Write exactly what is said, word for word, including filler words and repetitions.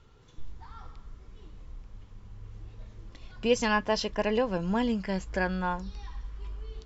песня наташи королевой маленькая страна